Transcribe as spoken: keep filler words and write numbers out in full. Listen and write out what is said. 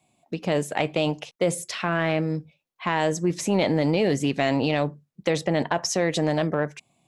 because I think this time has, we've seen it in the news even, you know, there's been an upsurge in the number of